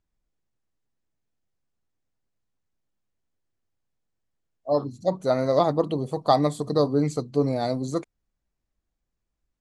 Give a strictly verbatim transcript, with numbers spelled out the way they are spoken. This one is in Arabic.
اه بالظبط، يعني الواحد برضو بيفك عن نفسه كده وبينسى الدنيا، يعني بالذات